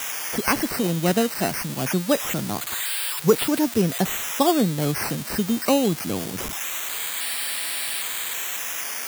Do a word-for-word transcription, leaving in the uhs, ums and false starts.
to ascertain whether a person was a witch or not, which would have been a foreign notion to the old laws.